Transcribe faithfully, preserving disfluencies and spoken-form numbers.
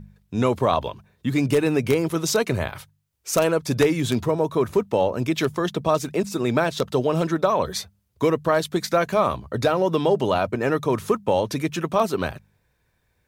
No problem. You can get in the game for the second half. Sign up today using promo code FOOTBALL and get your first deposit instantly matched up to one hundred dollars. Go to prize picks dot com or download the mobile app and enter code FOOTBALL to get your deposit match.